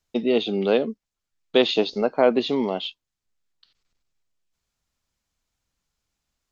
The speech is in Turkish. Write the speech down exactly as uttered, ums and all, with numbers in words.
yedi yaşındayım. beş yaşında kardeşim var.